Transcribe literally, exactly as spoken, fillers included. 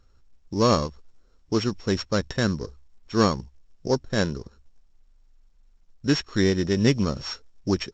Love was replaced by tambour, drum, or pandour. This created enigmas which